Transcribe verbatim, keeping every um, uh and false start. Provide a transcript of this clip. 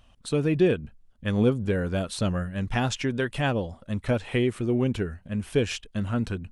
So they did, and lived there that summer, and pastured their cattle, and cut hay for the winter, and fished and hunted.